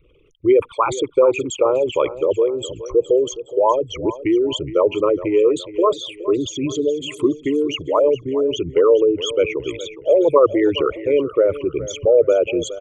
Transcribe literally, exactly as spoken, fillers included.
We have classic Belgian styles like doublings and triples, quads, wit beers, and Belgian I P As, plus spring seasonals, fruit beers, wild beers, and barrel-aged specialties. All of our beers are handcrafted in small batches